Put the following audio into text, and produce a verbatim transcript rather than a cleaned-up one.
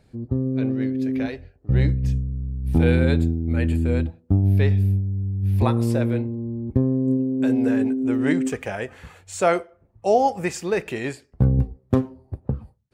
and root, okay? Root, third, major third, fifth, flat seven, and then the root, okay? So all this lick is